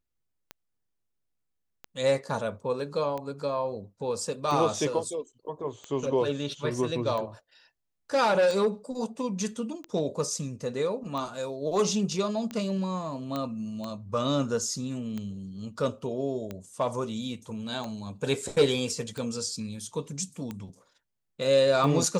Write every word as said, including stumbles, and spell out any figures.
É, cara, pô, legal, legal. Pô, você, E bah, você, qual que é, os- qual que é os seus sua gostos, playlist vai seus ser gostos legal. musicais? Cara, eu curto de tudo um pouco, assim, entendeu? Uma, eu- hoje em dia eu não tenho uma, uma, uma banda, assim, um, um cantor favorito, né? Uma preferência, digamos assim. Eu escuto de tudo. É, a Sim, música